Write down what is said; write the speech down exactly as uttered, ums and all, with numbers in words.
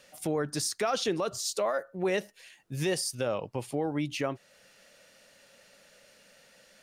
for discussion. Let's start with this, though, before we jump